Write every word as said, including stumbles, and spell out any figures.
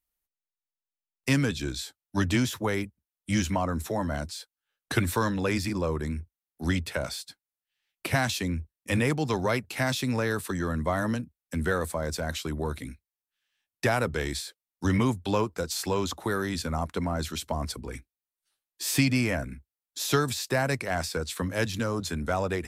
Images, reduce weight, use modern formats, confirm lazy loading, retest. Caching, enable the right caching layer for your environment and verify it's actually working. Database, remove bloat that slows queries and optimize responsibly. C D N, serve static assets from edge nodes and validate